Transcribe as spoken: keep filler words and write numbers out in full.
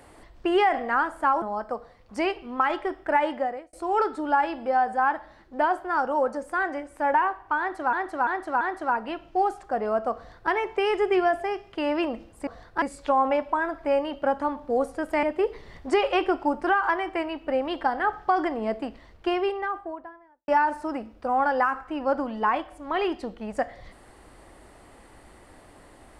પિયરના સાઉથનો હતો, જે માઇક ક્રાઇગરે સોળ જુલાઈ બે હજાર દસના રોજ સાંજે સાડા પાંચ પાંચ પાંચ પાંચ વાગે પોસ્ટ કર્યો હતો અને તે જ દિવસે કેવિન સ્ટ્રોમે પણ તેની પ્રથમ પોસ્ટ શેર હતી, જે એક કૂતરા અને તેની પ્રેમિકાના પગની હતી. કેવિનના ફોટાને અત્યાર સુધી ત્રણ લાખથી વધુ લાઇક્સ મળી ચૂકી છે.